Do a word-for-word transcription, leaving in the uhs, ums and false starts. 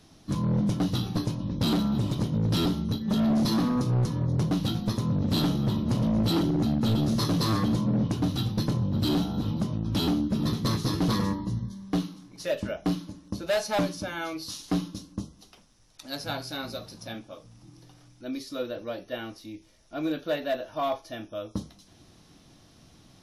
et cetera. So that's how it sounds. That's how it sounds up to tempo. Let me slow that right down to you. I'm going to play that at half tempo.